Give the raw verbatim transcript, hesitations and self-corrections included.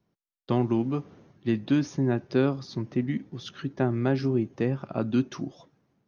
Dans l'Aube, les deux sénateurs sont élus au scrutin majoritaire à deux tours.